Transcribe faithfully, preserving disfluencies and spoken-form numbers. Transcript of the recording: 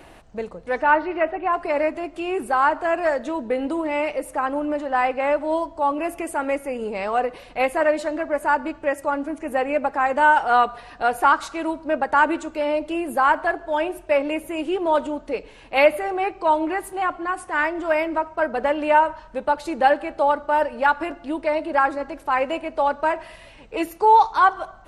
बिल्कुल प्रकाश जी, जैसा कि आप कह रहे थे कि ज्यादातर जो बिंदु हैं इस कानून में जो लाए गए वो कांग्रेस के समय से ही हैं, और ऐसा रविशंकर प्रसाद भी एक प्रेस कॉन्फ्रेंस के जरिए बाकायदा साक्ष्य के रूप में बता भी चुके हैं कि ज्यादातर पॉइंट्स पहले से ही मौजूद थे। ऐसे में कांग्रेस ने अपना स्टैंड जो एंड वक्त पर बदल लिया विपक्षी दल के तौर पर, या फिर यूं कहें कि राजनीतिक फायदे के तौर पर, इसको अब